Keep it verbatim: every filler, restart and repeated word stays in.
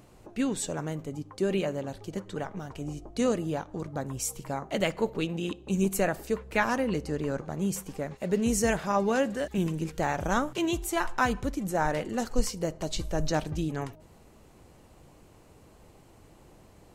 più solamente di teoria dell'architettura, ma anche di teoria urbanistica. Ed ecco quindi iniziare a fioccare le teorie urbanistiche. Ebenezer Howard, in Inghilterra, inizia a ipotizzare la cosiddetta città giardino.